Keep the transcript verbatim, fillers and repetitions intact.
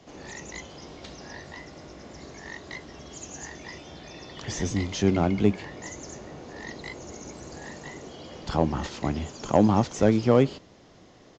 Das ist ein schöner Anblick. Traumhaft, Freunde. Traumhaft, sage ich euch.